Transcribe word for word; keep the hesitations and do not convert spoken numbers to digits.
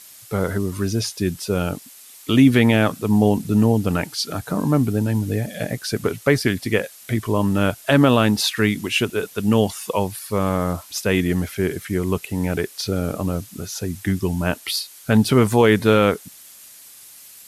uh, who have resisted uh, leaving out the more the northern exit. I can't remember the name of the exit, but basically to get people on uh, Emmeline Street, which is at the north of uh, Stadium, if, if you're looking at it uh, on a, let's say, Google Maps, and to avoid uh,